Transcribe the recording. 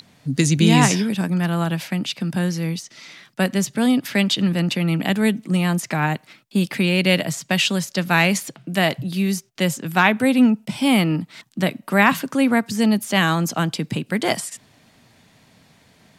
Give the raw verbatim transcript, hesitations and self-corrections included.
Busy bees. Yeah, you were talking about a lot of French composers. But this brilliant French inventor named Edward Leon Scott, he created a specialist device that used this vibrating pin that graphically represented sounds onto paper discs.